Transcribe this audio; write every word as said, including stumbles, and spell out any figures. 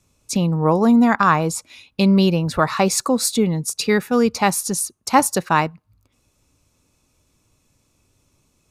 seen rolling their eyes in meetings where high school students tearfully tes- testified